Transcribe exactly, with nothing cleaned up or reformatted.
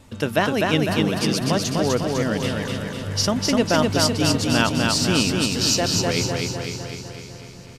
But the valley, the valley influence is much more apparent. Something, Something about the Steens Mountain seems to separate